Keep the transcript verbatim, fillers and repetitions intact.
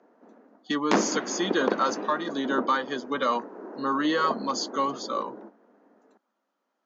He was succeeded as party leader by his widow, Maria Moscoso.